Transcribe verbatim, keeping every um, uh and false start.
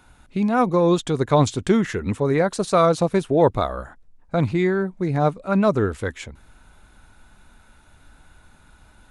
He now goes to the Constitution for the exercise of his war power, and here we have another fiction.